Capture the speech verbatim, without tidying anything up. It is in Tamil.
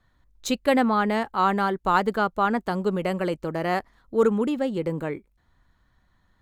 சிக்கனமான ஆனால் பாதுகாப்பான தங்குமிடங்களைத் தொடர ஒரு முடிவை எடுங்கள்.